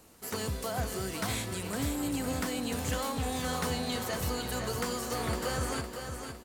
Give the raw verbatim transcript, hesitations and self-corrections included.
Ні ми, ні вони, ні в чому на винні, вся суть у безглуздому казу.